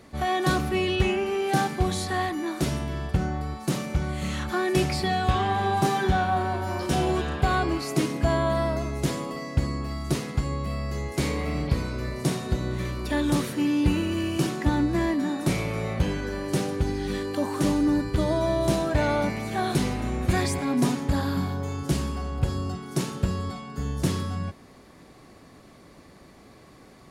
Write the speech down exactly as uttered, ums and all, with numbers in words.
Ένα φιλί από σένα άνοιξε όλα μου τα μυστικά κι άλλο φιλί κανένα το χρόνο τώρα πια δεν σταματά.